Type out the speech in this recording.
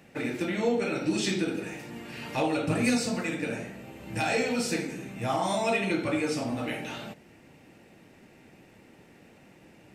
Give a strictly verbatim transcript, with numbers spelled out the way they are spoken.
எத்தனையோ பேர் தூஷித்து இருக்கிறேன், அவங்களை பரிகாசம் பண்ணியிருக்கிறேன். தயவு செய்து யாரை நீங்கள் பரிகாசம் பண்ண வேண்டாம்.